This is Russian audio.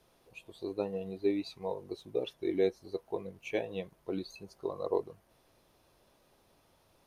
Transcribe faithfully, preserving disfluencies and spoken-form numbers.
что создание независимого государства является законным чаянием палестинского народа.